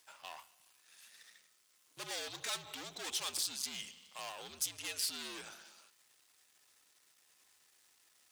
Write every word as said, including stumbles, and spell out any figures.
啊。那么我们刚读过《创世纪》啊，我们今天是